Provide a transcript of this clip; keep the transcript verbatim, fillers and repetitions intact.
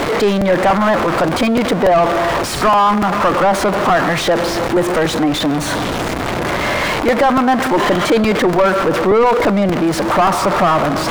fifteen, your government will continue to build strong, progressive partnerships with First Nations. Your government will continue to work with rural communities across the province